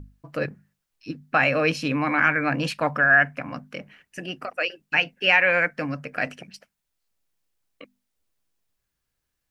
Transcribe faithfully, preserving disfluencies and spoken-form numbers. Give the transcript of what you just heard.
もっといっぱい美味しいものあるのに四国って思って、次こそいっぱい行ってやるって思って帰ってきました。